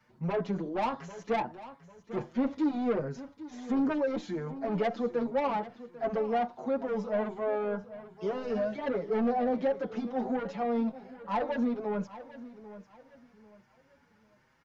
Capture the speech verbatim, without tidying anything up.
marches lockstep for fifty years, single issue, and gets what they want, and the left quibbles over, yeah, yeah. I get it, and, and I get the people who are telling, I wasn't even the ones